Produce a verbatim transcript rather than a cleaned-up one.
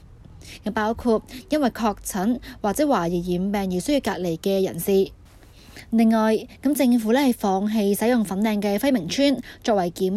咁包括因為確診或者懷疑染病而需要隔離嘅人士。另外，咁政府咧係放棄使用粉嶺嘅輝明邨作為檢